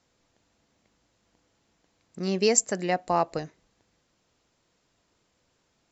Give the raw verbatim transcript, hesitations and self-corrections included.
невеста для папы